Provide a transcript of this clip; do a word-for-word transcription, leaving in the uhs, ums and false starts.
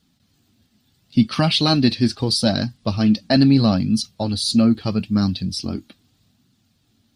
He crash-landed his Corsair behind enemy lines on a snow-covered mountain slope.